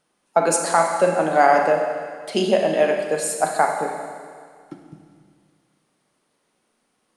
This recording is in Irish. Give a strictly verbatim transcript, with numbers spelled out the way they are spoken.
agus captain an Garda, tithe an Oireachtas a capú.